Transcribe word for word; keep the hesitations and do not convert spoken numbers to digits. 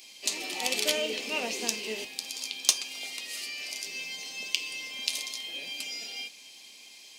Esto va bastante.